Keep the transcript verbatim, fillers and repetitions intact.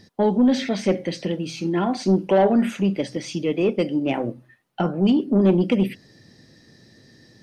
Algunes receptes tradicionals inclouen fruites de cirerer de guineu, avui una mica difícils.